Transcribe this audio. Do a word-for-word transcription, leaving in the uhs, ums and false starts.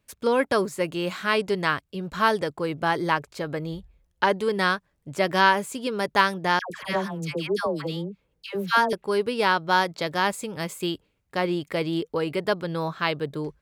Explore ꯇꯧꯖꯒꯦ ꯍꯥꯏꯗꯨꯅ ꯏꯝꯐꯥꯜꯗ ꯀꯣꯏꯕ ꯂꯥꯛꯆꯕꯅꯤ, ꯑꯗꯨꯅ ꯖꯒꯥ ꯑꯁꯤꯒꯤ ꯃꯇꯥꯡꯗ ꯈꯔ ꯍꯪꯖꯒꯦ ꯇꯧꯕꯅꯤ꯫ ꯏꯝꯐꯥꯜꯗ ꯀꯣꯏꯕ ꯌꯥꯕ ꯖꯒꯥꯁꯤꯡ ꯑꯁꯤ ꯀꯔꯤ ꯀꯔꯤ ꯑꯣꯏꯒꯗꯕꯅꯣ ꯍꯥꯏꯕꯗꯨ